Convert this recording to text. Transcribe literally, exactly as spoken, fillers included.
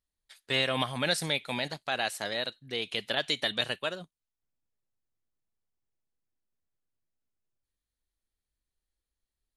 Pero más o menos si me comentas para saber de qué trata y tal vez recuerdo.